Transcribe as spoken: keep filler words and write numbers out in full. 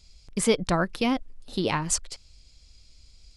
"Is it dark yet?" he asked.